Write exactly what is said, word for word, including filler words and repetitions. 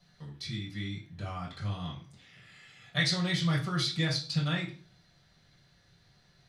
T V dot com. X O Nation, my first guest tonight